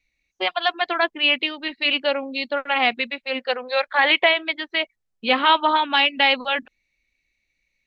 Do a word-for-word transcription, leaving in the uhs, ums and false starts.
से मतलब मैं थोड़ा क्रिएटिव भी फील करूंगी, थोड़ा हैप्पी भी फील करूंगी, और खाली टाइम में जैसे यहाँ वहाँ माइंड डाइवर्ट